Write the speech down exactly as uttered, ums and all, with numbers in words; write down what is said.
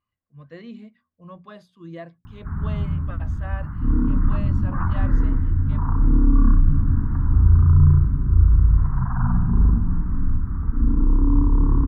Como te dije, uno puede estudiar qué puede pasar, qué puede desarrollarse, qué...